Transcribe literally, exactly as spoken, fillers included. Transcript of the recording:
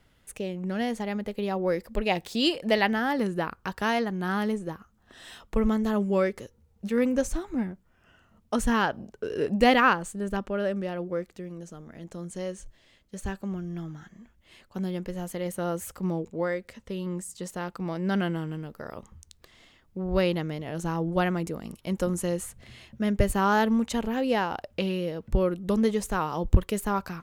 que no necesariamente quería work, porque aquí de la nada les da, acá de la nada les da por mandar work during the summer. O sea, dead ass les da por enviar work during the summer. Entonces yo estaba como, no, man. Cuando yo empecé a hacer esos como work things, yo estaba como, no, no, no, no, no, girl. Wait a minute, o sea, what am I doing? Entonces me empezaba a dar mucha rabia eh, por dónde yo estaba o por qué estaba acá.